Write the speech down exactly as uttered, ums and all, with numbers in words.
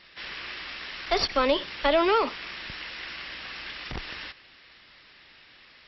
That's funny. I don't know.